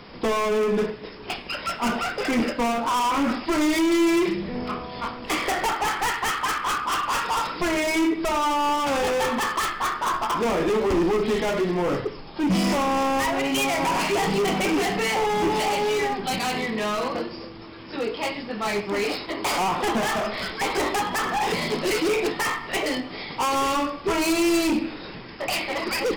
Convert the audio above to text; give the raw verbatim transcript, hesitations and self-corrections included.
Find before I'm free. Free falling. No, it didn't work. It won't kick out anymore. Free falling. I would get it. Like on your nose, so it catches the vibration. I'm free.